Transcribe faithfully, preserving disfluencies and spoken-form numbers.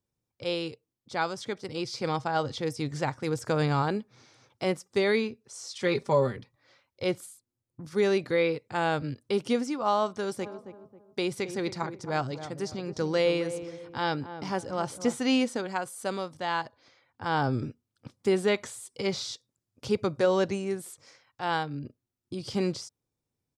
a JavaScript and H T M L file that shows you exactly what's going on. And it's very straightforward. It's really great. Um, it gives you all of those like basics that we talked about, like transitioning, delays. Um, it has elasticity, so it has some of that um, physics-ish capabilities. Um, you can just